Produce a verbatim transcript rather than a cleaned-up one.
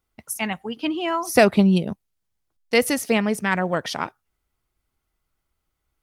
And if we can heal, so can you. This is Families Matter Workshop.